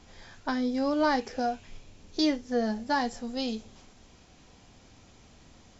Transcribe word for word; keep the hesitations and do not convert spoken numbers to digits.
And you like it that way.